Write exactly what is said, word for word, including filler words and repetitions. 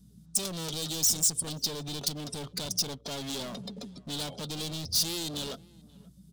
Teme Radio Senza Frontiere direttamente dal carcere Pavia, nella Padolinici, nella